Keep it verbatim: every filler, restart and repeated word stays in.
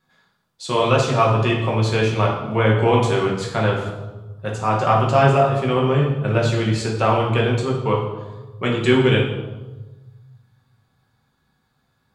So unless you have a deep conversation like we're going to, it's kind of, it's hard to advertise that, if you know what I mean, unless you really sit down and get into it. But when you do get it,